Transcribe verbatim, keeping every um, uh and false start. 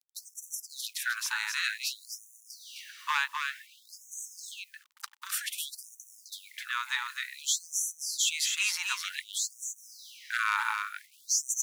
Fair to say it is. But, but you know, you know, they, they, she's easy to lose. Uh,